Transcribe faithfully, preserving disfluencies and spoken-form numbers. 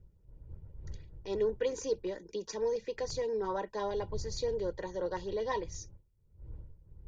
En un principio, dicha modificación no abarcaba la posesión de otras drogas ilegales.